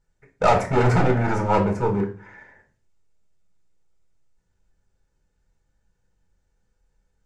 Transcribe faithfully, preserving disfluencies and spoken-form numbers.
Artık geri dönebiliriz muhabbeti oluyor.